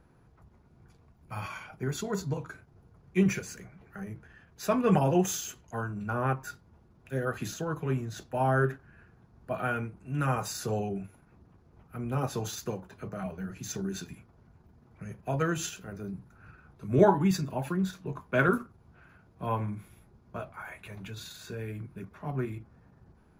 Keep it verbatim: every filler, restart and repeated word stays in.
uh, their swords look interesting, right? Some of the models are not, they're historically inspired, but I'm not so, I'm not so stoked about their historicity, right? Others, are the, the more recent offerings look better, um, but I can just say they probably